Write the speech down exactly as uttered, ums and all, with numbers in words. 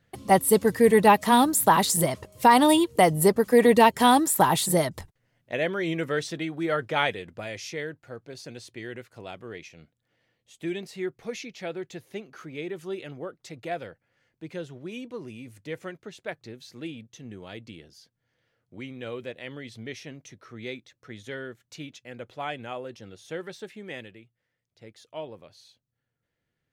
That's ZipRecruiter.com slash zip. Finally, that's ZipRecruiter.com slash zip. At Emory University, we are guided by a shared purpose and a spirit of collaboration. Students here push each other to think creatively and work together because we believe different perspectives lead to new ideas. We know that Emory's mission to create, preserve, teach, and apply knowledge in the service of humanity takes all of us.